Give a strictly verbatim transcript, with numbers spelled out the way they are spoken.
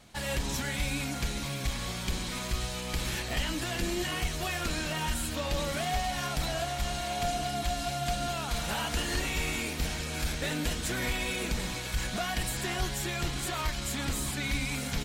In the dream, but it's still too dark to see.